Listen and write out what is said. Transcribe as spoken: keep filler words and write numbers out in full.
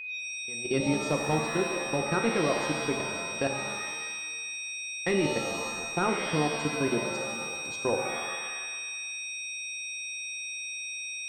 In the Indian subcontinent, volcanic eruptions began then. Anything without corrupting the unit was destroyed.